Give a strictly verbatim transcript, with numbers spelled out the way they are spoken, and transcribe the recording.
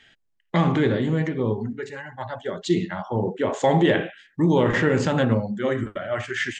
嗯，对的，因为这个我们这个健身房它比较近，然后比较方便。如果是像那种比较远，要去市区